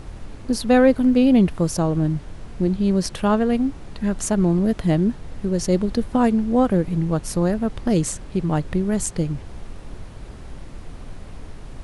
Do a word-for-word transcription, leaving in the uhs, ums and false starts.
It was very convenient for Solomon, when he was traveling, to have someone with him who was able to find water in whatsoever place he might be resting.